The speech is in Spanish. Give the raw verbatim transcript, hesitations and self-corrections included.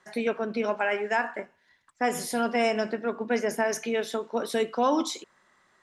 estoy yo contigo para ayudarte. ¿Sabes? Eso no te, no te preocupes, ya sabes que yo soy, soy coach.